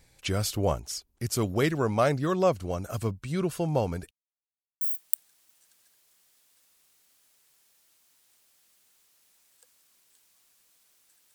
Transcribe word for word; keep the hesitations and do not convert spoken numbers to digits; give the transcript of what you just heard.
Just once. It's a way to remind your loved one of a beautiful moment.